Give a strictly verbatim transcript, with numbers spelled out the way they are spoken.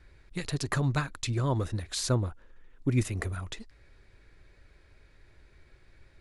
Get her to come back to Yarmouth next summer. What do you think about it?